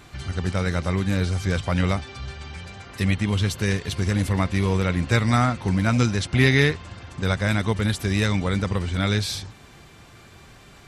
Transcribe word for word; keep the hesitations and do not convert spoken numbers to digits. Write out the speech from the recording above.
la capital de Cataluña, desde la ciudad española, emitimos este especial informativo de La Linterna, culminando el despliegue de la cadena COPE en este día con cuarenta profesionales